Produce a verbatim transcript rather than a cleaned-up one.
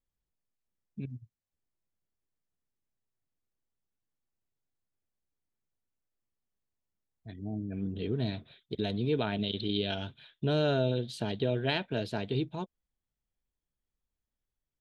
Ừ. À, mình hiểu nè. Vậy là những cái bài này thì ờ, nó xài cho rap là xài cho hip hop.